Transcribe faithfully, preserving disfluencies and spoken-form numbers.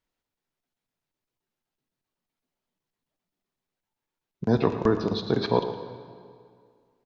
Metropolitan State Hospital.